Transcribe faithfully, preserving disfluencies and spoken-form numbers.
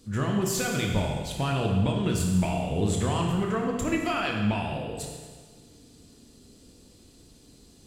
Drum with seventy balls. Final bonus ball is drawn from a drum with twenty-five balls.